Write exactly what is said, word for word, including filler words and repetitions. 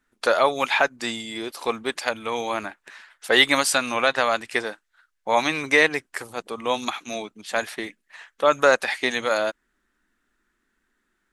ت- اول حد يدخل بيتها اللي هو انا. فيجي مثلا ولادها بعد كده، هو مين جالك؟ فتقول لهم محمود مش عارف ايه. تقعد بقى تحكي لي بقى